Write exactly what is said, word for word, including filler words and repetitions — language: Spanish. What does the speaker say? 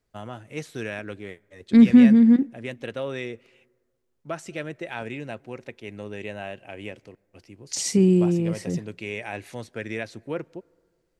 mamá. Eso era lo que habían hecho. Y Ujú, habían, ujú. habían tratado de básicamente abrir una puerta que no deberían haber abierto los tipos. Sí, Básicamente sí. haciendo que Alphonse perdiera su cuerpo